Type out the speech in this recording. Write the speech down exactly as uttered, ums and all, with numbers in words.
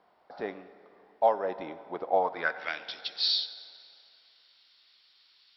already with all the advantages.